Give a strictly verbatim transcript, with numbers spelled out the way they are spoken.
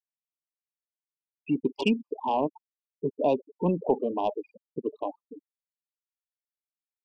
Die Betriebsart ist als unproblematisch zu betrachten.